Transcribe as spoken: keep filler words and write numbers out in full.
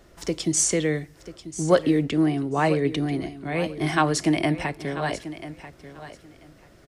to consider what you're doing, why you're doing it, right? And how it's going to impact your life.